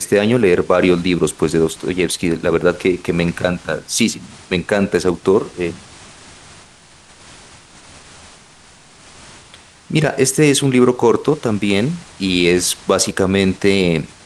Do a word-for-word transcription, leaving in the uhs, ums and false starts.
este año leer varios libros pues de Dostoyevsky. La verdad que, que me encanta, sí, sí, me encanta ese autor. eh, Mira, este es un libro corto también y es básicamente